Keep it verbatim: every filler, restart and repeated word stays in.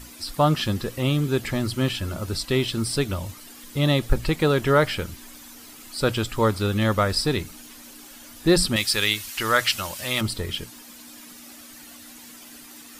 function to aim the transmission of the station's signal in a particular direction, such as towards a nearby city. This makes it a directional A M station.